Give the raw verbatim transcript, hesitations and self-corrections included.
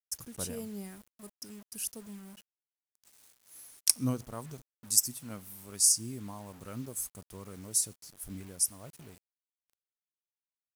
исключение. Вот ты что думаешь? Ну, это правда. Действительно, в России мало брендов, которые носят фамилии основателей.